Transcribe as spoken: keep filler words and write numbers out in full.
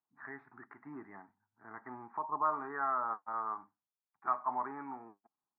خيش بالكتير يعني، لكن الفترة بقى اللي هي بتاعت قمرين